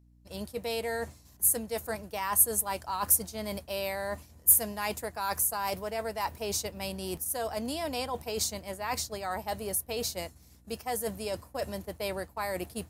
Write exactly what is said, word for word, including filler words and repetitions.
incubator, some different gases like oxygen and air, some nitric oxide, whatever that patient may need. So a neonatal patient is actually our heaviest patient because of the equipment that they require to keep